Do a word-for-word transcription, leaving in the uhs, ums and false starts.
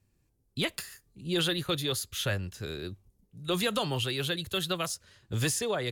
Jak jeżeli chodzi o sprzęt? No wiadomo, że jeżeli ktoś do was wysyła